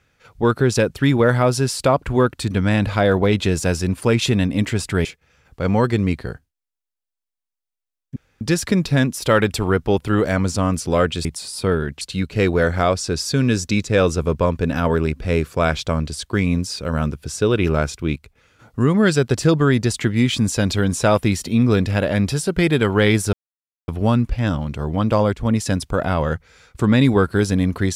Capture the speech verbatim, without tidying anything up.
Workers at three warehouses stopped work to demand higher wages as inflation and interest rates. By Morgan Meeker. Discontent started to ripple through Amazon's largest surged U K warehouse as soon as details of a bump in hourly pay flashed onto screens around the facility last week. Rumours at the Tilbury Distribution Centre in southeast England had anticipated a raise of one pound or one dollar twenty cents per hour, for many workers an increase